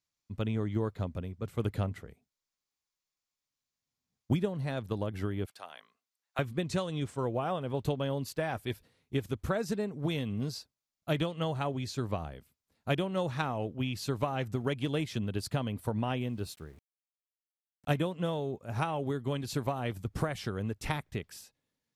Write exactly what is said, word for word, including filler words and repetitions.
company or your company, but for the country. We don't have the luxury of time. I've been telling you for a while, and I've told my own staff, if if the president wins, I don't know how we survive. I don't know how we survive the regulation that is coming for my industry. I don't know how we're going to survive the pressure and the tactics